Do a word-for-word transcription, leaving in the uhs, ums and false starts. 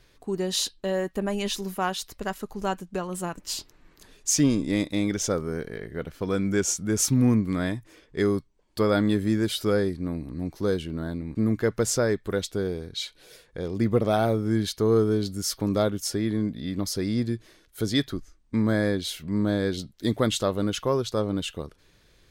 curas uh, também as levaste para a Faculdade de Belas Artes. Sim, é, é engraçado. Agora, falando desse, desse mundo, não é? Eu toda a minha vida estudei num, num colégio, não é? Nunca passei por estas uh, liberdades todas de secundário, de sair e não sair. Fazia tudo. Mas, mas enquanto estava na escola, estava na escola.